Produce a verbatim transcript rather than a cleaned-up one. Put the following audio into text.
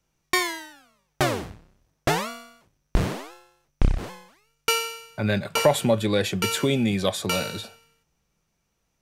And then a cross modulation between these oscillators.